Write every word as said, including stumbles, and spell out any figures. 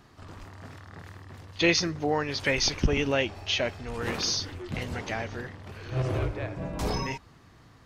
Jason Bourne is basically like Chuck Norris and MacGyver. No death.